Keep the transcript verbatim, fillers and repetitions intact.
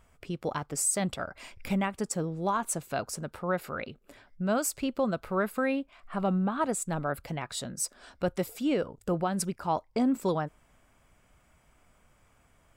people at the center, connected to lots of folks in the periphery. Most people in the periphery have a modest number of connections, but the few, the ones we call influence,